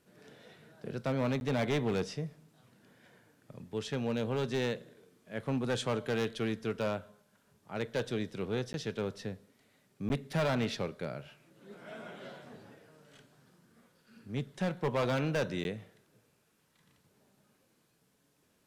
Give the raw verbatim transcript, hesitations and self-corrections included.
এটা তো আমি অনেকদিন আগেই বলেছি, বসে মনে হলো যে এখন বোধহয় সরকারের চরিত্রটা আরেকটা চরিত্র হয়েছে, সেটা হচ্ছে মিথ্যা রানী সরকার। মিথ্যার প্রপাগান্ডা দিয়ে